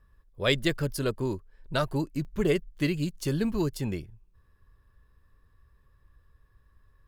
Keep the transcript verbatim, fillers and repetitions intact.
వైద్య ఖర్చులకు నాకు ఇప్పుడే తిరిగి చెల్లింపు వచ్చింది.